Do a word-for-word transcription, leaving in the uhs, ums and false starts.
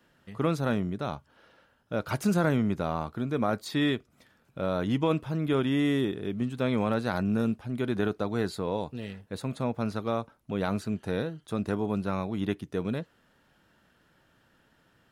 그런 사람입니다. 같은 사람입니다. 그런데 마치 이번 판결이 민주당이 원하지 않는 판결이 내렸다고 해서 네. 성창호 판사가 뭐 양승태 전 대법원장하고 일했기 때문에